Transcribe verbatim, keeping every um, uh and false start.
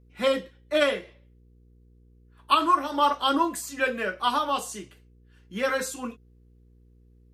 հետ է, անոր համար անոնք սիրելներ, ահավասիկ, երեսուն